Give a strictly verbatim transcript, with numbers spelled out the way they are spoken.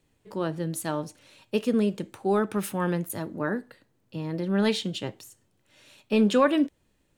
of themselves, it can lead to poor performance at work and in relationships. And Jordan